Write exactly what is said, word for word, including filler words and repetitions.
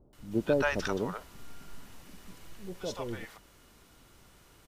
De tijd gaat worden. De stap even.